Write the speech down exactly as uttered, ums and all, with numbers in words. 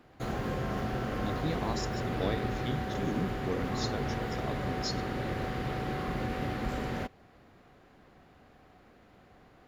Mickey asks the boy if he, too, were an essentials alchemist.